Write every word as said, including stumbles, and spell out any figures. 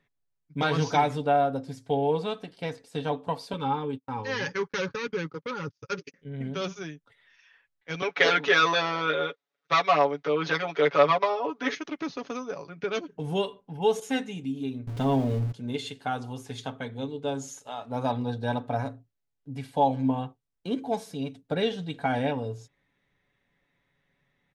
Então, Mas no assim, caso da, da tua esposa, tu quer que seja algo profissional e tal, né? É, eu quero que ela ganhe o campeonato, sabe? Uhum. Então, assim, eu não quero que ela vá mal. Então, já que eu não quero que ela vá mal, deixa outra pessoa fazer dela, entendeu? Você diria, então, que neste caso você está pegando das, das alunas dela para, de forma inconsciente, prejudicar elas?